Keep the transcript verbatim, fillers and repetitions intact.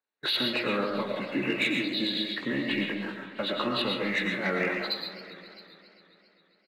The center of the village is designated as a conservation area.